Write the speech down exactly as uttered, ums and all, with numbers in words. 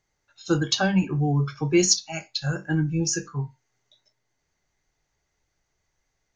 for the Tony Award for Best Actor in a Musical.